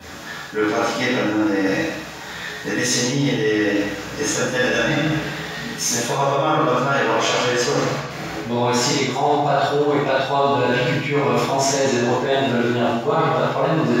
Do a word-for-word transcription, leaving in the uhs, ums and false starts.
le pratiquer pendant des, des décennies et des, des centaines d'années. Il faudra vraiment le temps et recharger les sols. Bon, si les grands patrons et patronnes de l'agriculture française et européenne veulent venir vous voir, il n'y a pas de problème.